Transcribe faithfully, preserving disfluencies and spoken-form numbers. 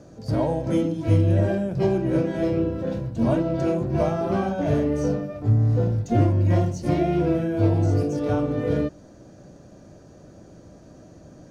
Så min lille hundeven, hold du bare at du kan tale